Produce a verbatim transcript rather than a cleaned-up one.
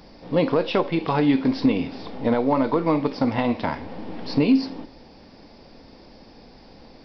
Link, let's show people how you can sneeze. And I want a good one with some hang time. Sneeze?